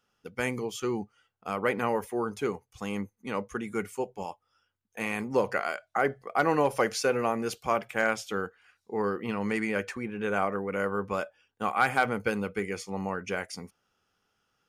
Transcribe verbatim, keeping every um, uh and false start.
The Bengals, who uh, right now are four and two, playing, you know, pretty good football. And look, I, I I don't know if I've said it on this podcast or or you know maybe I tweeted it out or whatever, but no, I haven't been the biggest Lamar Jackson.